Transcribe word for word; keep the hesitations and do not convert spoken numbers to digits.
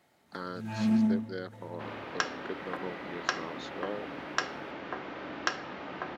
and she's lived there for a good number of years now as well.